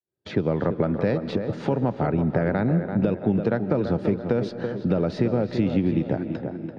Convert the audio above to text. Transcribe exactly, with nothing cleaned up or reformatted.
del replanteig forma part integrant del contracte als efectes de la seva exigibilitat.